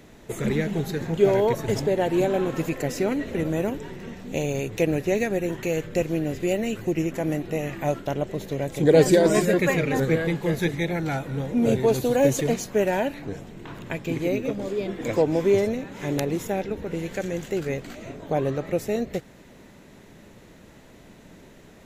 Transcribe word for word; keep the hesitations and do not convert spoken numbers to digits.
Yo esperaría la notificación primero, eh, que nos llegue a ver en qué términos viene y jurídicamente adoptar la postura que... Gracias. Gracias. Que se respeten, consejera, la, lo, Mi la postura es esperar a que llegue, como viene. cómo viene, analizarlo jurídicamente y ver cuál es lo procedente.